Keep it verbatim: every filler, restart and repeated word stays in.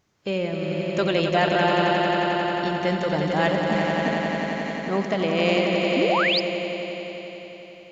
Eh, toco la guitarra, intento cantar, me gusta leer.